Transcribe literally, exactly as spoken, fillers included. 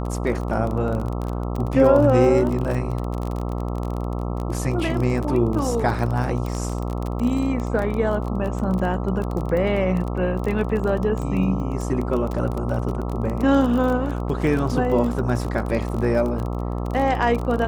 despertava o pior uhum. dele, né? Os sentimentos carnais. Isso, aí ela começa a andar toda coberta. Tem um episódio assim. Isso, ele coloca ela pra andar toda coberta. Uhum. Porque ele não Mas... suporta mais ficar perto dela. É, aí quando